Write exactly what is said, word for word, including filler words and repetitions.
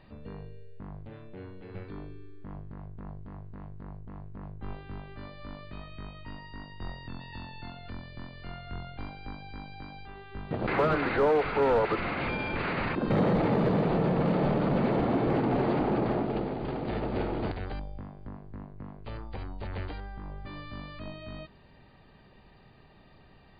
One go for orbit.